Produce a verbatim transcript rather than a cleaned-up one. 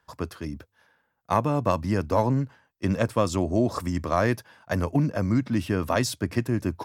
betrieb. Aber Barbier Dorn, in etwa so hoch wie breit, eine unermüdliche, weiß bekittelte